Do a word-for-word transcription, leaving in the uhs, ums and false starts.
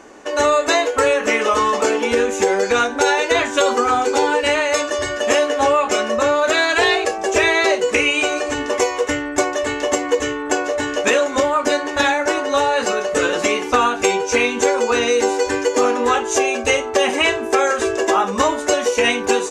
Though it's pretty long, but you sure got my initials wrong. My name is Morgan, but it ain't J P. Bill Morgan married Liza cause he thought he'd change her ways, but what she did to him first, I'm most ashamed to